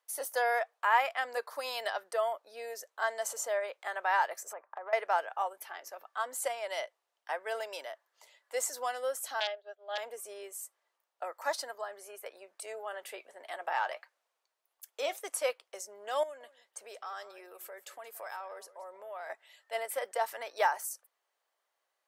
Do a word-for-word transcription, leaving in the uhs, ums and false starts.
sister, I am the queen of don't use unnecessary antibiotics. It's like, I write about it all the time. So if I'm saying it, I really mean it. This is one of those times with Lyme disease, or question of Lyme disease, that you do want to treat with an antibiotic. If the tick is known to be on you for twenty-four hours or more, then it's a definite yes.